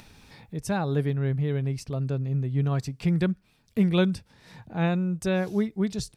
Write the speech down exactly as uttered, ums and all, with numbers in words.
It's our living room here in East London in the United Kingdom, England, and uh, we, we just